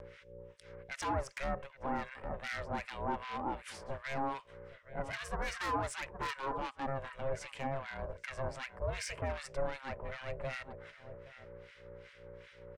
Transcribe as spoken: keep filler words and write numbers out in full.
it's always good when there's like a level of surreal. That was the reason I was like that album better than Louis C K, because it was like Louis C K was doing like really good